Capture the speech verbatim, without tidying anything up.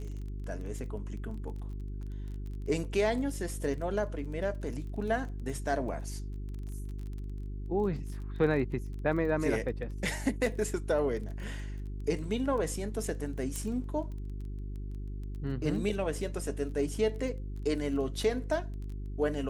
tal vez se complique un poco. ¿En qué año se estrenó la primera película de Star Wars? Uy, suena difícil. Dame, dame sí, las fechas. Eso está buena. ¿En mil novecientos setenta y cinco? Uh-huh. ¿En mil novecientos setenta y siete? ¿En el ochenta? ¿O en el